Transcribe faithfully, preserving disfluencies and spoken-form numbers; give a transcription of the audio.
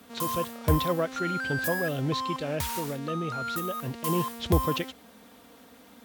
Salford, Hometown, Wright Freely, Plymouth, Wella, Miskey, Diaspora, Lemmy, Hubzilla and any small projects